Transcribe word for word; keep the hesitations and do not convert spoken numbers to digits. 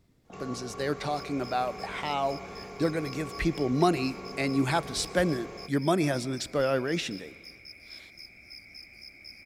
happens is they're talking about how they're going to give people money and you have to spend it. Your money has an expiration date.